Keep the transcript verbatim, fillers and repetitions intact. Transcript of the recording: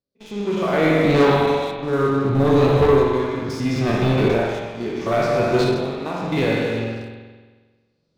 Which I, you know, we're more than a quarter of the way through the season. I think it would actually be addressed at this point. Not to be a